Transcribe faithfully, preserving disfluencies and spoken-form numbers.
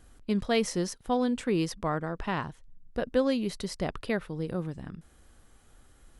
In places, fallen trees barred our path, but Billy used to step carefully over them.